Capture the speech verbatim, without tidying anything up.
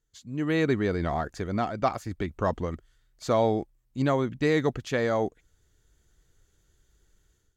He's really, really not active, and that that's his big problem. So, you know, with Diego Pacheco,